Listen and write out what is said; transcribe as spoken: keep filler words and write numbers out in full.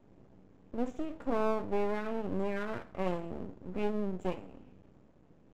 Lucy Koh, Vikram Nair and Green Zeng.